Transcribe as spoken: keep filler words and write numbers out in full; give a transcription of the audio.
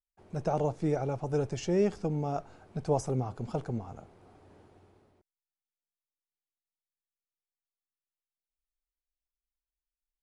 نتعرف فيه على فضيلة الشيخ ثم نتواصل معكم. خلكم معنا.